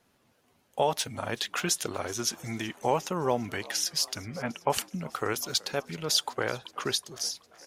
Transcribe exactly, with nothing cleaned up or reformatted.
Autunite crystallizes in the orthorhombic system and often occurs as tabular square crystals.